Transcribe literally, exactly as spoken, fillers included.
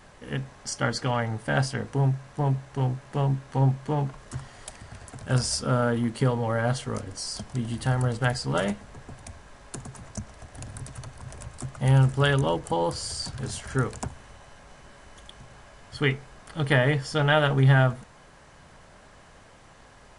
it starts going faster. Boom, boom, boom, boom, boom, boom. As uh, you kill more asteroids. V G timer is max delay. And play low pulse is true. Sweet. Okay, so now that we have